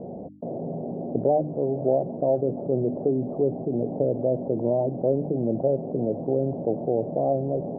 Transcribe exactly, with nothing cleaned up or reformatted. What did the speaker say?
The blackbird watched all this from the tree, twisting its head left and right, blinking and testing its wings before flying it.